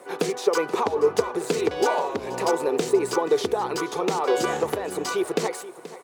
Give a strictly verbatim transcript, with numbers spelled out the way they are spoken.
Featuring Paulo Doppel sieben. Tausend M Cs wollen das starten wie Tornados. Doch Fans um tiefe Texte.